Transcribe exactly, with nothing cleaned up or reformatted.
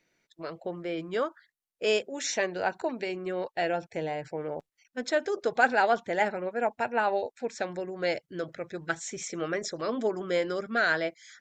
insomma, un convegno, e uscendo dal convegno ero al telefono. A un certo punto parlavo al telefono, però parlavo forse a un volume non proprio bassissimo, ma insomma a un volume normale.